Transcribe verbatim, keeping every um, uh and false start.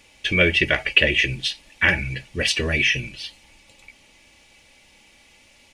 automotive applications, and restorations.